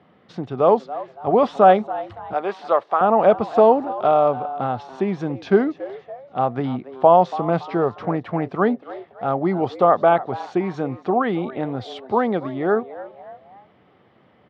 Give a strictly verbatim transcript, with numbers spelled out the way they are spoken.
listen to those. I will say uh, this is our final episode of uh, season two of the fall semester of twenty twenty-three. Uh, we will start back with season three in the spring of the year.